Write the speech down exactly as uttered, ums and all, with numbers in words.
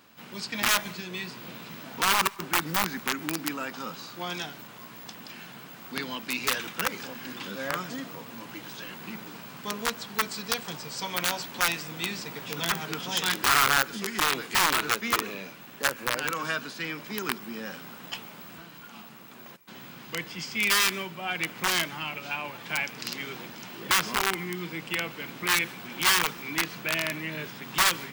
What's going to happen to the music? Well, we'll do good music, but it won't be like us. Why not? We won't be here to play it. We'll be the same people. We won't be the same people. But what's what's the difference if someone else plays the music, if they learn how to play it? They don't have the same feelings. That's right. They don't have the same feelings we have. But you see, there ain't nobody playing how to our type of music. This old music here been played for years, and this band here is together.